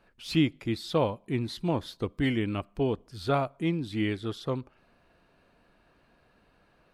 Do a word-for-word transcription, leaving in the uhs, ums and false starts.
Vsi, ki so in smo stopili na pot za in z Jezusom,